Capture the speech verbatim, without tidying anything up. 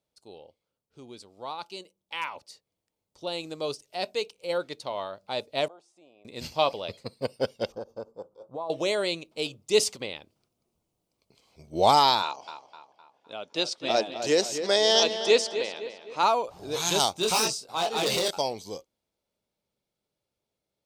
school who was rocking out, playing the most epic air guitar I've ever seen in public while wearing a Discman. Wow. A Discman. A Discman? A Discman. How? Wow. This, this How, is, I, how did I, the I, headphones look?